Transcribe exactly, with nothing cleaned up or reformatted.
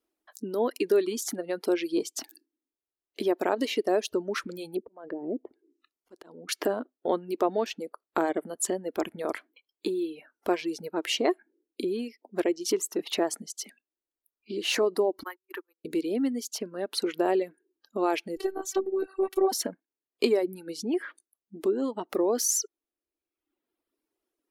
но и доля истины в нем тоже есть. Я правда считаю, что муж мне не помогает, потому что он не помощник, а равноценный партнер. И по жизни вообще, и в родительстве в частности. Еще до планирования беременности мы обсуждали важные для нас обоих вопросы. И одним из них был вопрос